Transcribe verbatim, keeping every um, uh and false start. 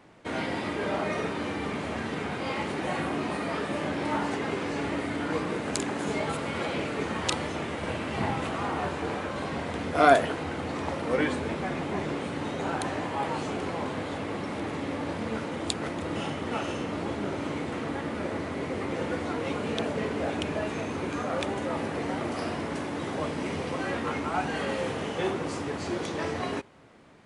Alright. What is it?